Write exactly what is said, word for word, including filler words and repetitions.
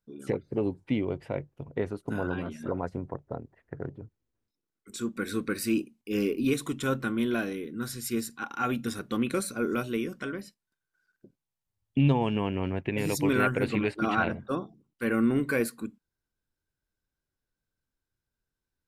Ser productivo, exacto. Eso es como lo Ah, más, lo ya. más importante, creo yo. Súper, súper, sí. Eh, y he escuchado también la de, no sé si es Há- Hábitos Atómicos, ¿lo has leído tal vez? No, no, no, no he tenido Ese la sí me lo oportunidad, han pero sí lo he recomendado escuchado. harto, pero nunca he escuchado